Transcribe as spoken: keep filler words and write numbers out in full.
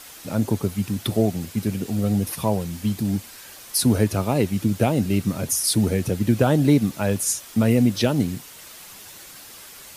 angucke, wie du Drogen, wie du den Umgang mit Frauen, wie du Zuhälterei, wie du dein Leben als Zuhälter, wie du dein Leben als Miami Gianni